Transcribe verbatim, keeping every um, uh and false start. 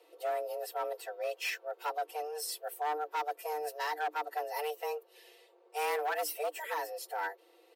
doing in this moment to reach Republicans, reform Republicans, MAGA Republicans, anything, and what his future has in store.